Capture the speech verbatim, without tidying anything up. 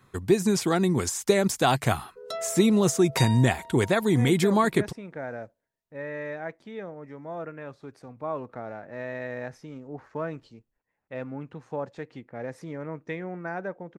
your business running with Stamps dot com. Seamlessly connect with every major então, marketplace. Assim, cara, é, aqui onde eu moro, né, eu sou de São Paulo, cara, é assim, o funk é muito forte aqui, cara. Assim, eu não tenho nada contra